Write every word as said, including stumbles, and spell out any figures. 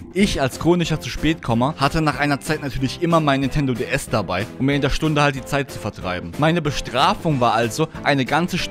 Ich als chronischer Zu-Spät-Kommer hatte nach einer Zeit natürlich immer mein Nintendo D S dabei, um mir in der Stunde halt die Zeit zu vertreiben. Meine Bestrafung war also, eine ganze Stunde